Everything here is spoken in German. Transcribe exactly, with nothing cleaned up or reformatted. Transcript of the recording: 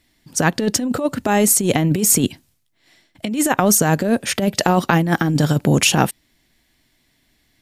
sagte Tim Cook bei C N B C. In dieser Aussage steckt auch eine andere Botschaft.